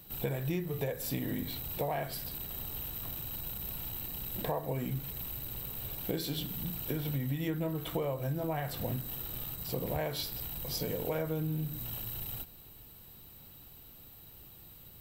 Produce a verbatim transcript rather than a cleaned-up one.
that I did with that series, the last probably, this is this will be video number twelve and the last one. So the last, let's say eleven,